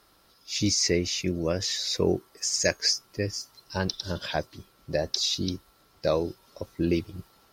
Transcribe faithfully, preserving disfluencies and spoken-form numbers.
She said she was so exhausted and unhappy that she thought of leaving.